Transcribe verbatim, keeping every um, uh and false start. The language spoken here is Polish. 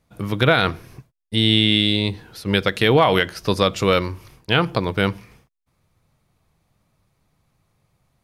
w grę. I w sumie takie wow, jak to zacząłem, nie, panowie?